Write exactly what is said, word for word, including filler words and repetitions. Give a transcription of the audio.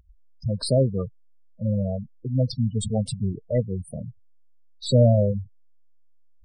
takes over, and it makes me just want to do everything. So,